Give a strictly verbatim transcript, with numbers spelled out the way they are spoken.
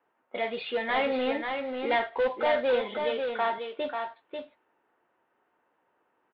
Tradicionalment, la coca dels recàptids